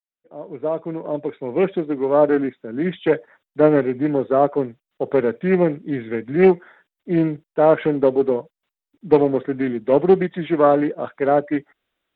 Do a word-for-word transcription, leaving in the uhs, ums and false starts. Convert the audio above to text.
v zakonu, ampak smo ves čas zagovarjali stališče, da naredimo zakon operativen, izvedljiv in takšen, da bodo, da bomo sledili dobrobiti živali, a hkrati